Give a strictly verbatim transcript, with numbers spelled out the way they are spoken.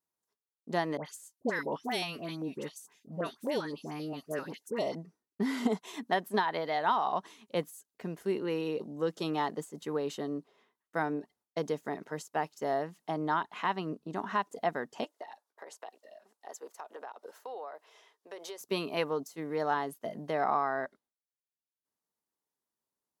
done this terrible thing and you just don't feel anything and so it's good. That's not it at all. It's completely looking at the situation from a different perspective and not having, you don't have to ever take that perspective, as we've talked about before, but just being able to realize that there are